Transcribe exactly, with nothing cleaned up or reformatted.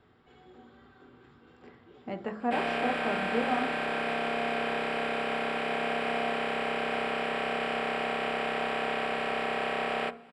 Это хорошо, как дела?